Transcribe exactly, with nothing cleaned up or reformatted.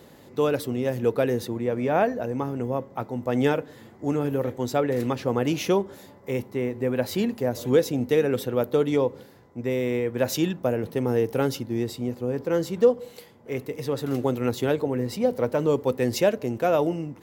todas las unidades locales de seguridad vial. Además nos va a acompañar uno de los responsables del Mayo Amarillo este, de Brasil, que a su vez integra el Observatorio de Brasil para los temas de tránsito y de siniestros de tránsito. Este, eso va a ser un encuentro nacional, como les decía, tratando de potenciar que en cada, un,